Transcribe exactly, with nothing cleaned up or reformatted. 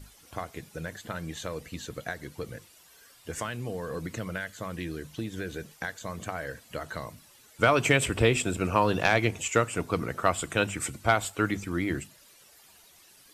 pocket the next time you sell a piece of ag equipment. To find more or become an Axon dealer, please visit axon tire dot com. Valley Transportation has been hauling ag and construction equipment across the country for the past thirty-three years.